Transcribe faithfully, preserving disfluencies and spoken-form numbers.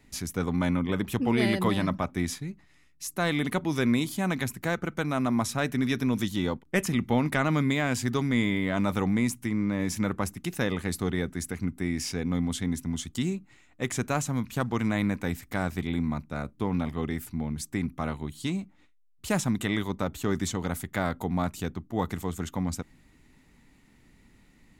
δεδομένο, δηλαδή πιο πολύ ναι, υλικό ναι. για να πατήσει. Στα ελληνικά που δεν είχε, αναγκαστικά έπρεπε να αναμασάει την ίδια την οδηγία. Έτσι λοιπόν, κάναμε μια σύντομη αναδρομή στην συναρπαστική, θα έλεγα, ιστορία της τεχνητής νοημοσύνης στη μουσική. Εξετάσαμε ποια μπορεί να είναι τα ηθικά διλήμματα των αλγορίθμων στην παραγωγή. Πιάσαμε και λίγο τα πιο ειδησιογραφικά κομμάτια του πού ακριβώς βρισκόμαστε.